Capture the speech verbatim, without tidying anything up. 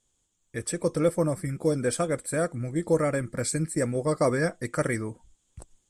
Etxeko telefono finkoen desagertzeak mugikorraren presentzia mugagabea ekarri du.